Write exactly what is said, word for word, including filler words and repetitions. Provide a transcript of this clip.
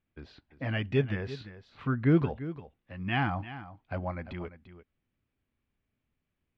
And I did this for Google. And now I want to do it.